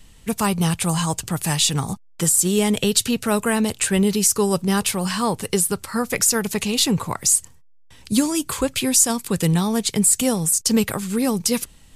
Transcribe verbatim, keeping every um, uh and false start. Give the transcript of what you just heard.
Certified natural health professional. The C N H P program at Trinity School of Natural Health is the perfect certification course. You'll equip yourself with the knowledge and skills to make a real difference.